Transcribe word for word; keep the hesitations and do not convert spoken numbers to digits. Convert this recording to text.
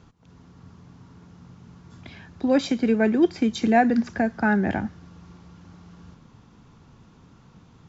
Площадь Революции, Челябинская камера.